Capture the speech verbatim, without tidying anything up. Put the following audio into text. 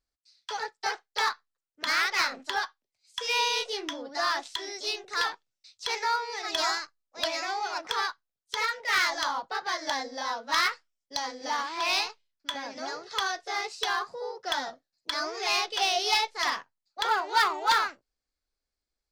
咚咚咚，马岗坐，塞进补的丝巾扣，牵动了牛，尾弄了扣，张家老爸爸乐乐娃，乐乐海，问侬讨只小虎狗，侬来给一只，汪汪汪。